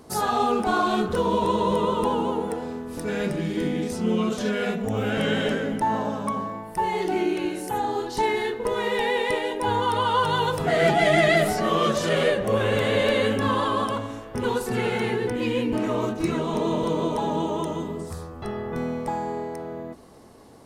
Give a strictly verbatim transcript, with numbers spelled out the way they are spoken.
Salvador, feliz Nochebuena, feliz Nochebuena, feliz Nochebuena, los del Niño Dios.